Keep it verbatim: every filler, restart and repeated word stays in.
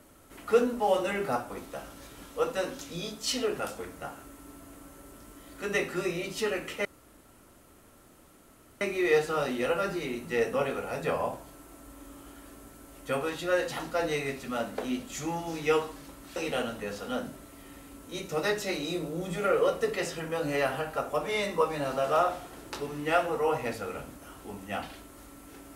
근본을 갖고 있다. 어떤 이치를 갖고 있다. 근데 그 이치를 캐기 위해서 여러 가지 이제 노력을 하죠. 저번 시간에 잠깐 얘기했지만 이 주역이라는 데서는 이 도대체 이 우주를 어떻게 설명해야 할까 고민 고민하다가 음량으로 해석을 합니다. 음량.